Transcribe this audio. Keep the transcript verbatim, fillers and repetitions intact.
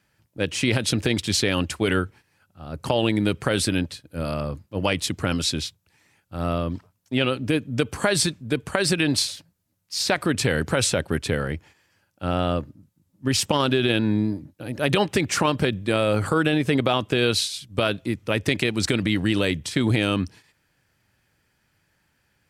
that she had some things to say on Twitter, uh, calling the president uh, a white supremacist. Um, you know, the the, pres- the president's secretary, press secretary, uh, responded, and I, I don't think Trump had uh, heard anything about this, but it, I think it was going to be relayed to him.